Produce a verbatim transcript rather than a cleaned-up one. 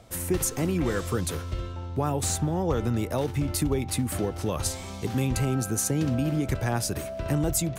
Fits anywhere printer. While smaller than the L P two eight two four Plus, it maintains the same media capacity and lets you